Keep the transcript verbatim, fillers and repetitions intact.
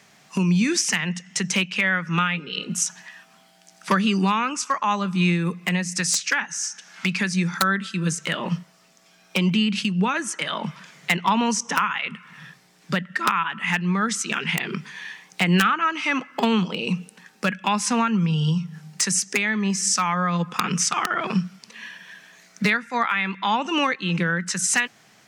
whom you sent to take care of my needs. For he longs for all of you and is distressed because you heard he was ill. Indeed, he was ill and almost died, but God had mercy on him, and not on him only, but also on me, to spare me sorrow upon sorrow. Therefore, I am all the more eager to send